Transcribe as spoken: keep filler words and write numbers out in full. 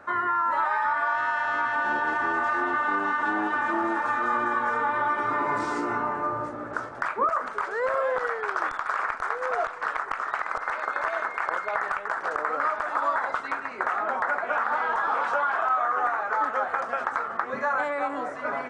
We got a couple C Ds